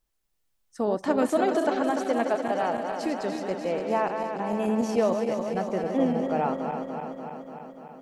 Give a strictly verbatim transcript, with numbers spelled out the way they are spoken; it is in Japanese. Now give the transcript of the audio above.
そう、多分その人と話してなかったら躊躇してて、いや、来年にしようってなってたと思うから。